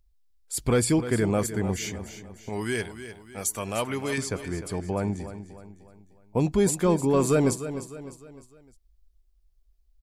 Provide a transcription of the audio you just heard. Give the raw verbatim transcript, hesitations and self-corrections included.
— спросил коренастый мужчина. «Уверен», — останавливаясь, ответил блондин. Он поискал глазами...